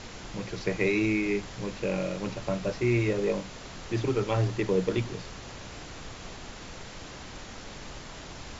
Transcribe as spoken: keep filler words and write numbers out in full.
mucho C G I, mucha, mucha fantasía, digamos, disfrutas más ese tipo de películas.